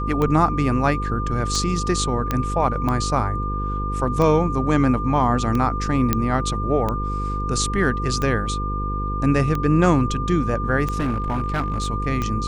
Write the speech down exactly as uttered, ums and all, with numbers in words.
it would not be unlike her to have seized a sword and fought at my side. For though the women of Mars are not trained in the arts of war, the spirit is theirs, and they have been known to do that very thing upon countless occasions.